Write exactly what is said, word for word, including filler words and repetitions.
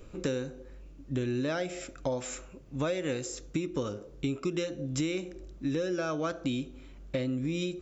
The, the life of various people, included J. Lelawati and V.